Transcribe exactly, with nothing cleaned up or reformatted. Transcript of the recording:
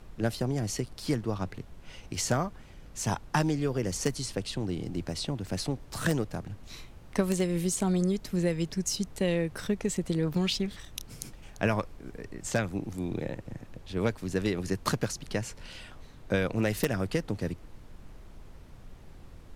L'infirmière, elle sait qui elle doit rappeler. Et ça, ça a amélioré la satisfaction des, des patients de façon très notable. Quand vous avez vu cinq minutes, vous avez tout de suite euh, cru que c'était le bon chiffre ? Alors, ça, vous, vous, euh, je vois que vous, avez, vous êtes très perspicace. Euh, on avait fait la requête donc avec